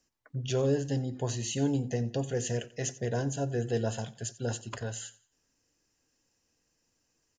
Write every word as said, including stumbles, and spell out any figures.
Yo desde mi posición intento ofrecer esperanza desde las artes plásticas.